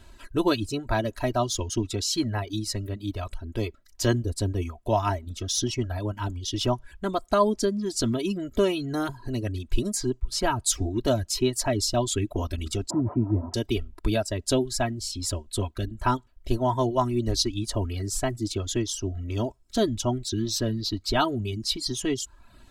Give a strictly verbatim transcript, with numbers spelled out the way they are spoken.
如果已经排了开刀手术，就信赖医生跟医疗团队，真的真的有挂碍，你就私讯来问阿明师兄。那么刀针是怎么应对呢？那个你平时不下厨的，切菜削水果的，你就继续远着点，不要在周三洗手做羹汤。天光后旺运的是乙丑年三十九岁属牛，正冲值日生是甲午年七十岁